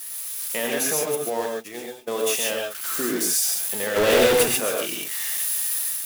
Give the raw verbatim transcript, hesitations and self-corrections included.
Anderson was born Junior Millichamp Cruz in Atlanta, Kentucky.